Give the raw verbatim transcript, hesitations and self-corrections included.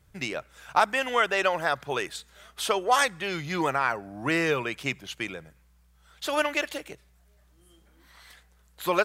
India. I've been where they don't have police. So why do you and I really keep the speed limit? So we don't get a ticket. So let's